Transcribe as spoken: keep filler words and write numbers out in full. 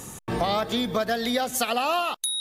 Party बदल लिया साला।